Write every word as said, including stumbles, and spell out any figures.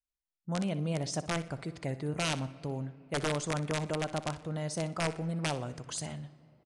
Monien mielessä paikka kytkeytyy Raamattuun ja Joosuan johdolla tapahtuneeseen kaupungin valloitukseen.